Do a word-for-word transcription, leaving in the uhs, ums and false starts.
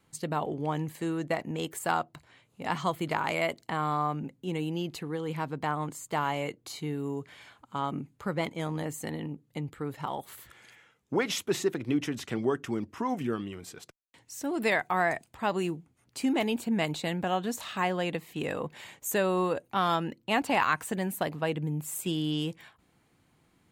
just about one food that makes up a healthy diet. Um, you know, you need to really have a balanced diet to um, prevent illness and in, improve health. Which specific nutrients can work to improve your immune system? So there are probably too many to mention, but I'll just highlight a few. So um, antioxidants like vitamin C,